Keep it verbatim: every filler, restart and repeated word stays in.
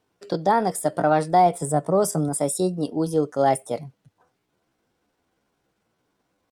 данных сопровождается запросом на соседний узел кластера.